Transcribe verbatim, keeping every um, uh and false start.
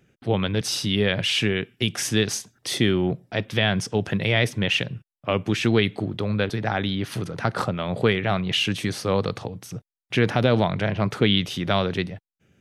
我们的企业是 exist to advance OpenAI's mission， 而不是为股东的最大利益负责，它可能会让你失去所有的投资。这是他在网站上特意提到的这点。